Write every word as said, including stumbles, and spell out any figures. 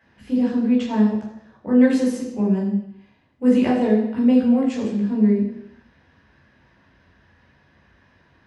feed a hungry child, or nurse a sick woman. With the other, I make more children hungry.